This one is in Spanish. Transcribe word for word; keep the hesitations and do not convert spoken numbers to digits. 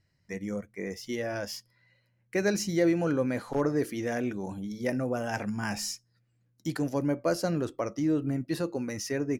anterior, que decías, ¿qué tal si ya vimos lo mejor de Fidalgo y ya no va a dar más? Y conforme pasan los partidos me empiezo a convencer de